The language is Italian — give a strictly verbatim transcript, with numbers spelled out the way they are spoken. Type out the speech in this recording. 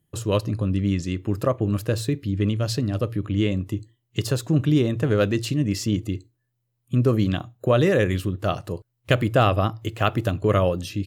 Su hosting condivisi, purtroppo uno stesso I P veniva assegnato a più clienti e ciascun cliente aveva decine di siti. Indovina qual era il risultato? Capitava, e capita ancora oggi,